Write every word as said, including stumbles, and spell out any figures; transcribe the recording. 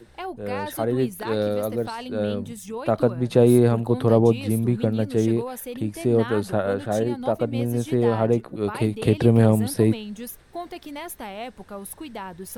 शारीरिक अगर ताकत भी चाहिए, हमको थोड़ा बहुत जिम भी करना चाहिए ठीक से, और शारीरिक ताकत मिलने से हर एक क्षेत्र में हम सही